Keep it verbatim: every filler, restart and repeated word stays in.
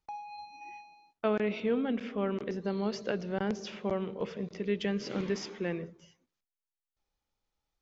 Our human form is the most advanced form of intelligence on this planet.